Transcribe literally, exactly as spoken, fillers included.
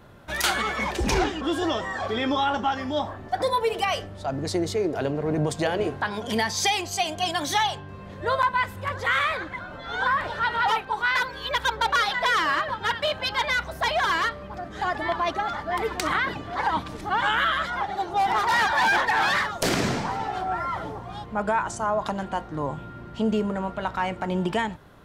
Susunod, pili mo kakalabanin mo. Ba't mo binigay? Sabi kasi ni Shane, alam na rin ni Boss Johnny. Tangina, Shane! Shane kayo ng Shane! Lumabas ka dyan! Ay, kamay ko ka! Tangina kang babae ka, ha? Napipiga na ako sa'yo, ha? Tado babae ka? Ha? Ano? Mag-aasawa ka ng tatlo. Hindi mo naman pala kayang panindigan.